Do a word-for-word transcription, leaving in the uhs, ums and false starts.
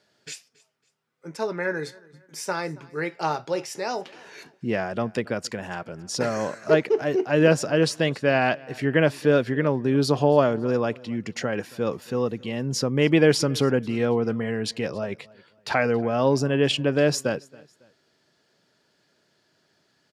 until the Mariners sign Blake, uh, Blake Snell. Yeah, I don't think that's going to happen. So, like, I, I just, I just think that if you're going to fill, if you're going to lose a hole, I would really like you to try to fill, fill it again. So maybe there's some sort of deal where the Mariners get like Tyler Wells in addition to this. That